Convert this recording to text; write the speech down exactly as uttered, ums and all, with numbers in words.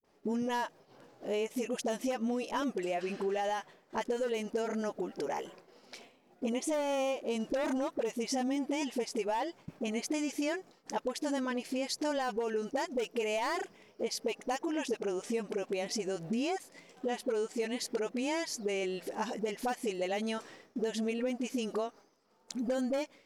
una eh, circunstancia muy amplia vinculada a todo el entorno cultural. En ese entorno, precisamente, el festival, en esta edición, ha puesto de manifiesto la voluntad de crear espectáculos de producción propia. Han sido diez las producciones propias del, del Fácil del año dos mil veinticinco, donde